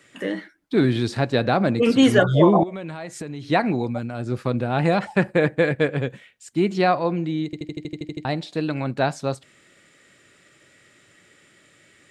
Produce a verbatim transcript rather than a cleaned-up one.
Du, das hat ja damit nichts zu tun. New Woman heißt ja nicht Young Woman, also von daher, es geht ja um die Einstellung und das, was